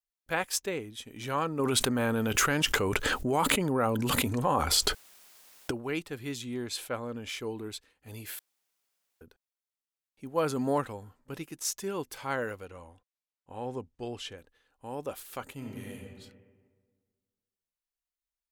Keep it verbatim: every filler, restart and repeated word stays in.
Backstage, Jean noticed a man in a trench coat walking around looking lost. The weight of his years fell on his shoulders, and he felt. He was immortal, but he could still tire of it all. All the bullshit, all the fucking games.